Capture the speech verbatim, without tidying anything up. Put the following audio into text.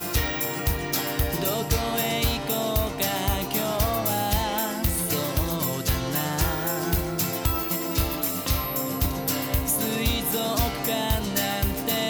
水族館なんて